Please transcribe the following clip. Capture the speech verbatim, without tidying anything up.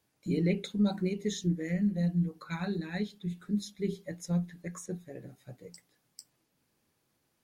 Die elektromagnetischen Wellen werden lokal leicht durch künstlich erzeugte Wechselfelder verdeckt.